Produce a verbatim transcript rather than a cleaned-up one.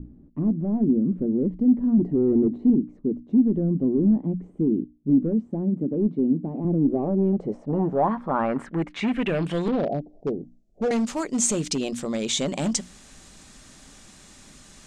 Add volume for lift and contour in the cheeks with Juvederm Voluma X C. Reverse signs of aging by adding volume to smooth laugh lines with Juvederm Voluma X C. For important safety information and to